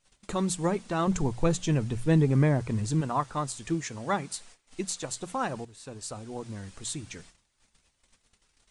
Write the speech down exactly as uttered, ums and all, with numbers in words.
comes right down to a question of defending Americanism and our constitutional rights, it's justifiable to set aside ordinary procedure.